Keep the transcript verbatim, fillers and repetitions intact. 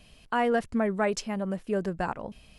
I left my right hand on the field of battle.